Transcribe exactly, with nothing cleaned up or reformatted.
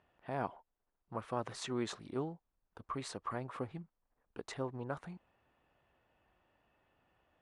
How? My father seriously ill? The priests are praying for him, but tell me nothing?